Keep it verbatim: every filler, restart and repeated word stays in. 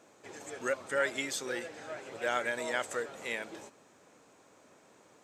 very easily without any effort, and